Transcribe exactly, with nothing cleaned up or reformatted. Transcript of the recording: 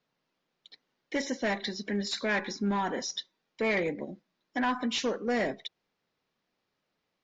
This effect has been described as modest, variable, and often short-lived.